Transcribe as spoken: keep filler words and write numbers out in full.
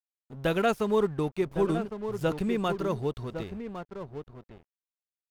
दगडासमोर डोके फोडून जखमी मात्र होत होते.